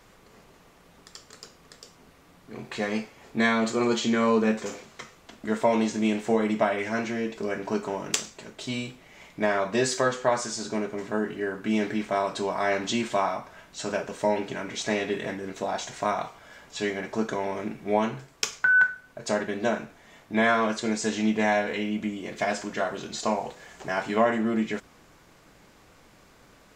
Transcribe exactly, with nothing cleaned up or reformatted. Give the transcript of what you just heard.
Okay, now it's going to let you know that the, your phone needs to be in four eighty by eight hundred. Go ahead and click on a key. Now this first process is going to convert your B M P file to an I M G file so that the phone can understand it and then flash the file. So you're going to click on one. That's already been done. Now it's going to say you need to have A D B and fastboot drivers installed. Now if you've already rooted your